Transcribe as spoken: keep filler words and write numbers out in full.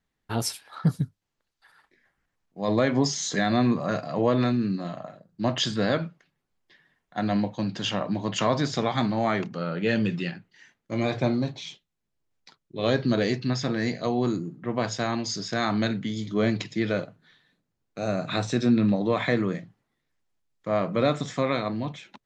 حصل. والله بص، يعني انا اولا آه، ماتش الذهاب انا ما كنتش ما كنتش عاطي الصراحه ان هو هيبقى جامد يعني، فما اهتمتش لغايه ما لقيت مثلا ايه اول ربع ساعه نص ساعه عمال بيجي جوان كتيره. آه، حسيت ان الموضوع حلو يعني، فبدات اتفرج على الماتش.